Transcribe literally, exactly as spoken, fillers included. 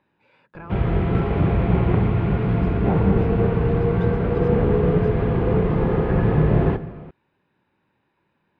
Král